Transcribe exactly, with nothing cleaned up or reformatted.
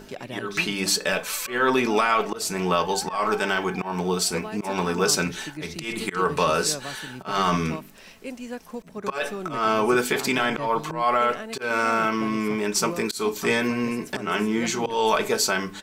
earpiece at fairly loud listening levels, louder than I would normally listen. Normally listen. I did hear a buzz. Um, but uh, with a fifty-nine dollar product um, and something so thin and unusual, I guess I'm